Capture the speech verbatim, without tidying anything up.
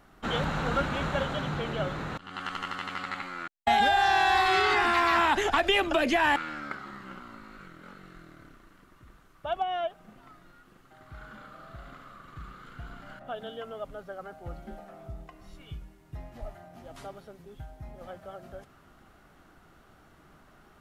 अभी मजा है। Bye bye. फाइनली हम लोग अपना जगह में पहुंच गए। अपना पसंद थी भाई का हंटर।